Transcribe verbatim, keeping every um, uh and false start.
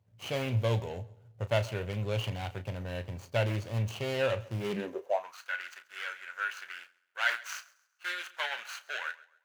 Shane Vogel, professor of English and African American Studies and chair of Theater and Performing Studies at Yale University, writes, Hugh's poem Sport